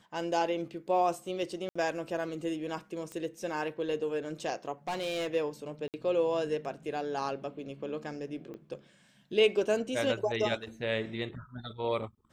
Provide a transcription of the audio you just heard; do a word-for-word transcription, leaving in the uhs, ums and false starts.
andare in più posti, invece d'inverno chiaramente devi un attimo selezionare quelle dove non c'è troppa neve o sono pericolose, partire all'alba, quindi quello cambia di brutto. Leggo Cioè, tantissimo e la guardo sveglia alle sei, diventa come lavoro.